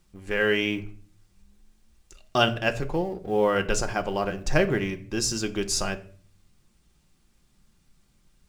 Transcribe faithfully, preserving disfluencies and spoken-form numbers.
very unethical or doesn't have a lot of integrity, this is a good sign